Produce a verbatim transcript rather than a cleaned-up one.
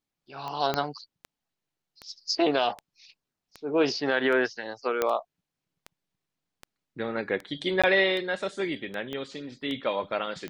いやー、なんか、きついな。すごいシナリオですね、それは。でもなんか聞き慣れなさすぎて何を信じていいかわからんし、